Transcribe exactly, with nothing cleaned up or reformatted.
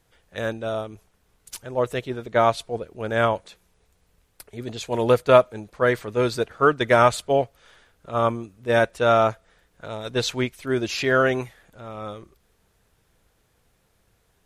And, um, and Lord, thank you that the gospel that went out. Even just want to lift up and pray for those that heard the gospel, um, that uh, uh, this week through the sharing, uh,